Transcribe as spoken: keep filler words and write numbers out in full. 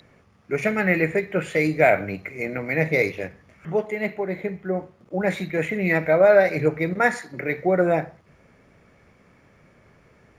Lo llaman el efecto Zeigarnik, en homenaje a ella. Vos tenés, por ejemplo, una situación inacabada, es lo que más recuerda